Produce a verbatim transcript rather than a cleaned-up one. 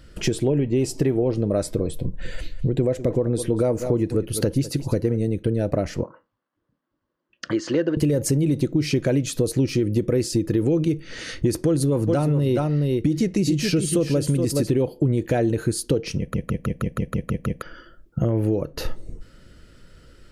число людей с тревожным расстройством. Вот и ваш покорный слуга входит в эту статистику, хотя меня никто не опрашивал. Исследователи оценили текущее количество случаев депрессии и тревоги, использовав данные, данные пять тысяч шестьсот восемьдесят три уникальных источников. Вот.